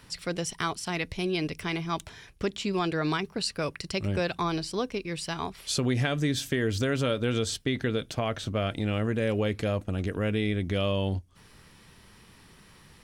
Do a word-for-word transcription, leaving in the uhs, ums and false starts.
for this outside opinion to kind of help put you under a microscope to take right. a good, honest look at yourself. So we have these fears. There's a there's a speaker that talks about, you know, every day I wake up and I get ready to go.